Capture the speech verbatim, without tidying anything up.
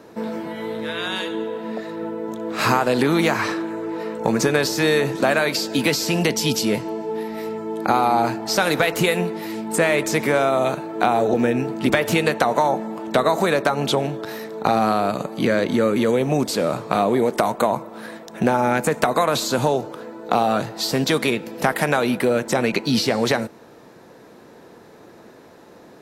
哈利路亚！我们真的是来到一个新的季节啊、呃！上个礼拜天，在这个啊、呃、我们礼拜天的祷告祷告会的当中啊、呃，也有有位牧者啊、呃、为我祷告。那在祷告的时候啊、呃，神就给他看到一个这样的一个意象，我想。